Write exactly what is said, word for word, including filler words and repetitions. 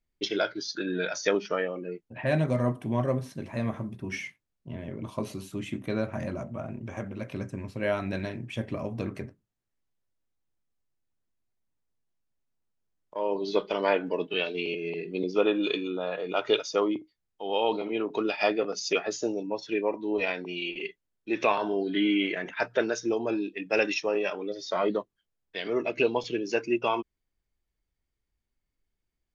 مش الاكل الس- الاسيوي شويه ولا ايه؟ الحقيقة أنا جربته مرة بس الحقيقة ما حبيتهوش. يعني بالأخص السوشي وكده الحقيقة لأ بقى، يعني بحب الأكلات المصرية عندنا يعني بشكل أفضل وكده. اه بالظبط، انا معاك برضو يعني. بالنسبه لي ال- ال- الاكل الاسيوي هو اه جميل وكل حاجه، بس بحس ان المصري برضو يعني ليه طعمه وليه، يعني حتى الناس اللي هم ال- البلدي شويه او الناس الصعايده بيعملوا الاكل المصري بالذات ليه طعم.